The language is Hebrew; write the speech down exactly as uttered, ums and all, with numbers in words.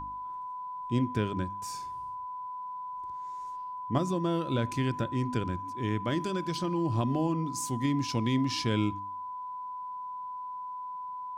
אינטרנט. מה זה אומר להכיר את האינטרנט? באינטרנט יש לנו המון סוגים שונים של